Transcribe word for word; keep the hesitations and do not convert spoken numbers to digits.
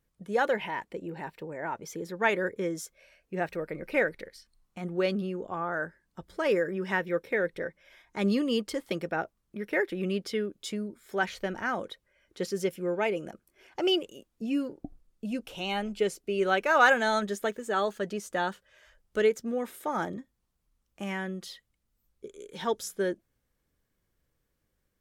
The other hat that you have to wear, obviously, as a writer is you have to work on your characters. And when you are a player, you have your character. And you need to think about your character. You need to to flesh them out, just as if you were writing them. I mean, you you can just be like, oh, I don't know, I'm just like this elf, I do stuff. But it's more fun and it helps the